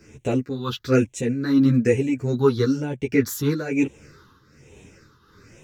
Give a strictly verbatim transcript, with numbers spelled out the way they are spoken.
ತಲುಪುವಷ್ಟರಲ್ಲಿ ಚೆನ್ನೈನಿಂದ ದೆಹಲಿಗೆ ಹೋಗೋ ಎಲ್ಲ ಟಿಕೆಟ್ ಸೇಲ್ ಆಗಿರೋ